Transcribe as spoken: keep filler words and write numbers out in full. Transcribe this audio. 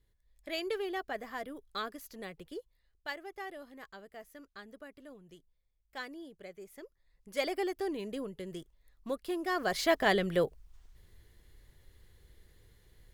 రెండువేల పదహారు ఆగస్టు నాటికి పర్వతారోహణ అవకాశం అందుబాటులో ఉంది, కానీ ఈ ప్రదేశం జలగలతో నిండి ఉంటుంది, ముఖ్యంగా వర్షాకాలంలో.